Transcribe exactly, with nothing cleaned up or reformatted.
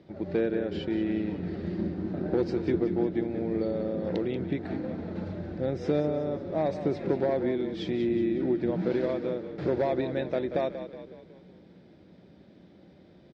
Puterea și pot să fiu pe podiumul olimpic, însă astăzi probabil și ultima perioadă, probabil mentalitatea